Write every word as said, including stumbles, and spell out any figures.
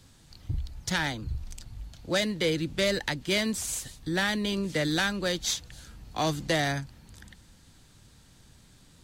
time when they rebel against learning the language of the